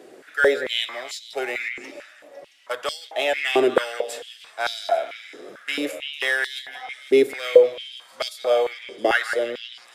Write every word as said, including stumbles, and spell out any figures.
grazing animals, including adult and non-adult uh, beef, dairy, beefalo, buffalo, bison,